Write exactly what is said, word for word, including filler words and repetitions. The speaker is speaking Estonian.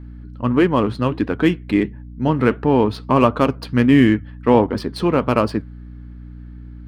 On võimalus nautida kõiki Mon Repos a la carte menüü roogasid suurepäraseid